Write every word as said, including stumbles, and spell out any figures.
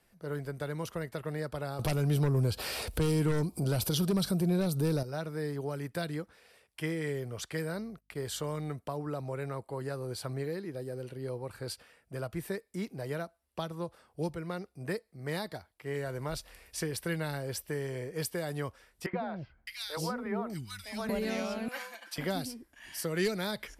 pero intentaremos conectar con ella para, para el mismo lunes. Pero las tres últimas cantineras del alarde igualitario que nos quedan, que son Paula Moreno Collado de San Miguel, Idaia del Río Borges de Lapice y Nayara Pardo Woppelman de Meaca, que además se estrena este, este año. Chicas, eguerdion. Chicas, sorionak.